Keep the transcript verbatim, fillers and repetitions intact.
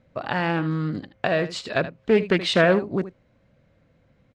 um, a, a big, big show with